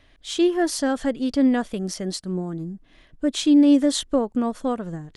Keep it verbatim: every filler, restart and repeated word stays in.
She herself had eaten nothing since the morning, but she neither spoke nor thought of that.